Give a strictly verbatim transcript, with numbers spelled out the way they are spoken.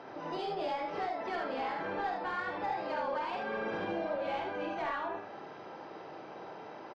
今年正旧年奋发更有为，虎年吉祥。